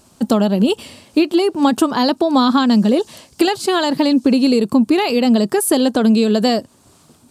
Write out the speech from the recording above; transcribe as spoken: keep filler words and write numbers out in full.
தொடரணி Idlib மற்றும் Aleppo மாகாணங்களில் கிளர்ச்சியாளர்களின் பிடியில் இருக்கும் பிற இடங்களுக்கு செல்ல தொடங்கியுள்ளது.